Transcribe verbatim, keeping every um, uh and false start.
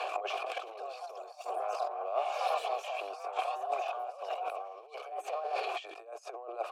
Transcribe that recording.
Moi j'ai fait toute une histoire de cinéma à ce moment-là, puis ça a fini, j'étais assez loin de la